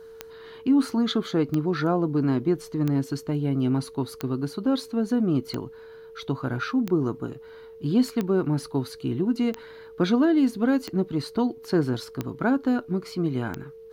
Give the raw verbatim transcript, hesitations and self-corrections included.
и, услышавший от него жалобы на бедственное состояние московского государства, заметил, что хорошо было бы, если бы московские люди пожелали избрать на престол цезарского брата Максимилиана.